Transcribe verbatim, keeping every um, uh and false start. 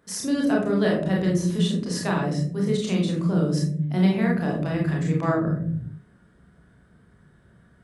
A smooth upper lip had been sufficient disguise with his change of clothes and a haircut by a country barber.